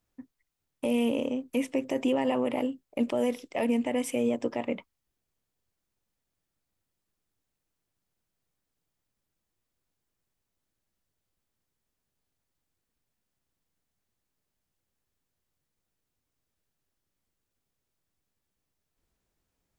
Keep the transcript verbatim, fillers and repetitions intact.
eh, expectativa laboral, el poder orientar hacia ella tu carrera.